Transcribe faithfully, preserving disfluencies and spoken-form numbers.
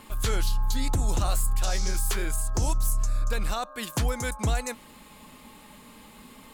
Fisch, wie du hast keine Sis. Ups, dann hab ich wohl mit meinem